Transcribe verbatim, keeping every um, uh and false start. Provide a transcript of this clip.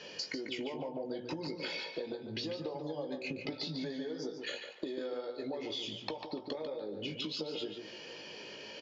Parce que tu vois, moi, mon épouse, elle aime bien dormir avec une petite veilleuse, et, euh, et moi, je supporte pas du tout ça. J'ai...